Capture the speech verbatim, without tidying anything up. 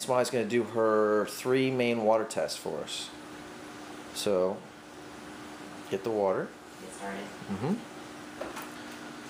Smi's going to do her three main water tests for us. So, get the water. Get started. Mm-hmm.